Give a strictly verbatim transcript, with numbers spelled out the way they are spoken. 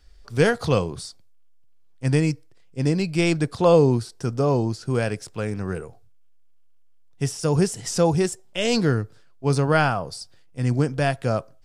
their clothes. And then he and then he gave the clothes to those who had explained the riddle. His so his so his anger was aroused, and he went back up